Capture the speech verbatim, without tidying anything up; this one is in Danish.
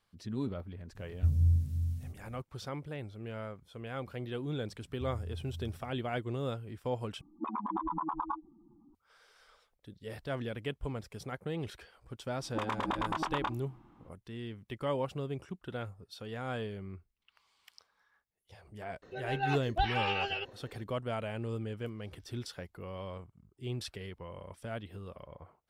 Til nu i hvert fald i hans karriere. Jamen, jeg er nok på samme plan, som jeg, som jeg er omkring de der udenlandske spillere. Jeg synes, det er en farlig vej at gå ned af i forhold til... Det, ja, der vil jeg da gætte på, at man skal snakke noget engelsk på tværs af, af staben nu. Og det, det gør jo også noget ved en klub, det der. Så jeg, øh, ja, jeg, jeg er ikke videre imponeret over det. Så kan det godt være, at der er noget med, hvem man kan tiltrække, og egenskaber og færdigheder. Og